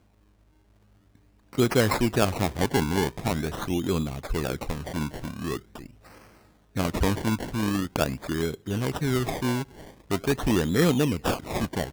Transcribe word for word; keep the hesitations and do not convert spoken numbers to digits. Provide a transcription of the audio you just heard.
搁在书架上好久没有看的书又拿出来重新去阅读，然后重新去感觉原来这些书我这次也没有那么仔细在